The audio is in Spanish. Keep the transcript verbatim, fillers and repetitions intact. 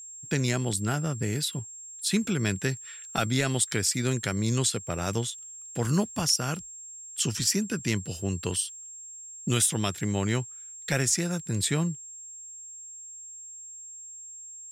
teníamos nada de eso. Simplemente habíamos crecido en caminos separados por no pasar suficiente tiempo juntos. Nuestro matrimonio carecía de atención.